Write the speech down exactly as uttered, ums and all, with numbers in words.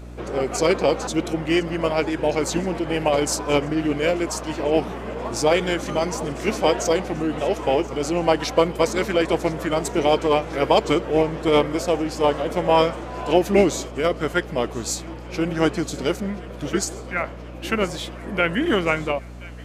äh, Zeit hat. Es wird darum gehen, wie man halt eben auch als Jungunternehmer, als äh, Millionär letztlich auch seine Finanzen im Griff hat, sein Vermögen aufbaut. Und da sind wir mal gespannt, was er vielleicht auch von einem Finanzberater erwartet. Und ähm, deshalb würde ich sagen, einfach mal drauf los. Ja, perfekt, Markus. Schön, dich heute hier zu treffen. Du bist... Ja, schön, dass ich in deinem Video sein darf.